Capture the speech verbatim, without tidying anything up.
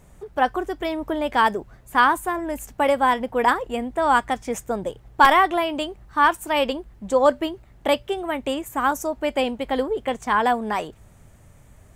ప్రకృతి ప్రేమికుల్నే కాదు సాహసాలను ఇష్టపడే వారిని కూడా ఎంతో ఆకర్షిస్తుంది. Paragliding, horse riding, zorbing, trekking వంటి సాహసోపేత ఎంపికలు ఇక్కడ చాలా ఉన్నాయి.